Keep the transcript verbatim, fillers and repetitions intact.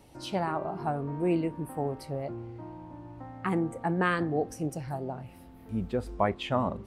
chill out at home, really looking forward to it. And a man walks into her life. He just by chance